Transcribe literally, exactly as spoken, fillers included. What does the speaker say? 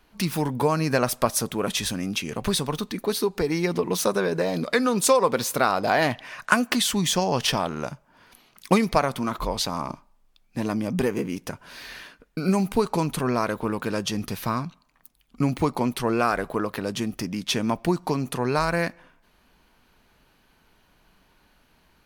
i furgoni della spazzatura ci sono in giro, poi soprattutto in questo periodo lo state vedendo, e non solo per strada, eh, anche sui social. Ho imparato una cosa nella mia breve vita: non puoi controllare quello che la gente fa, non puoi controllare quello che la gente dice, ma puoi controllare